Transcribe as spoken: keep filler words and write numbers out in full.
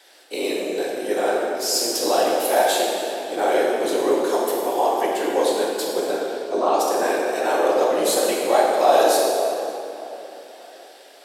in, you know, scintillating fashion. You know, it was a real come from behind victory, wasn't it, to win the, the last N R L W. So many great players